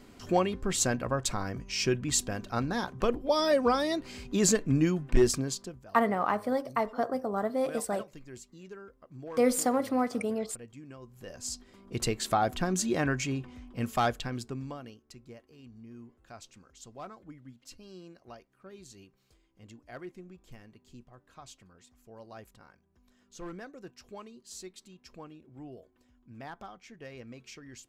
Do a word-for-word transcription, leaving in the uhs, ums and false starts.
twenty percent of our time should be spent on that. But why, Ryan? Isn't new business development? I don't know. I feel like I put like a lot of it well, is like, I don't think there's either more there's so much more to being yourself. But I do know this. It takes five times the energy and five times the money to get a new customer. So why don't we retain like crazy and do everything we can to keep our customers for a lifetime? So remember the twenty sixty twenty rule. Map out your day and make sure you're